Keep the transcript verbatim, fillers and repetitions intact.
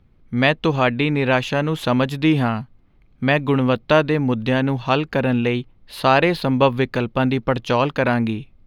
ਮੈਂ ਤੁਹਾਡੀ ਨਿਰਾਸ਼ਾ ਨੂੰ ਸਮਝਦੀ ਹਾਂ। ਮੈਂ ਗੁਣਵੱਤਾ ਦੇ ਮੁੱਦਿਆਂ ਨੂੰ ਹੱਲ ਕਰਨ ਲਈ ਸਾਰੇ ਸੰਭਵ ਵਿਕਲਪਾਂ ਦੀ ਪੜਚੋਲ ਕਰਾਂਗੀ।